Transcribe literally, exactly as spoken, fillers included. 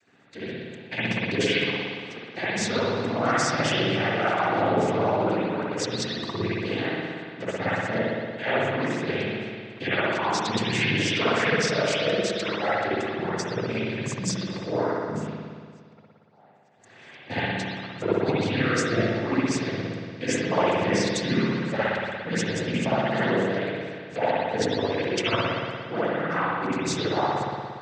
And so Mark essentially had a whole following organisms, including the fact that everything in our Constitution is structured such that it's directed towards the maintenance and support. And the point here is that reason is like this too, that reason is the fundamental thing that is going to determine whether or not we can survive.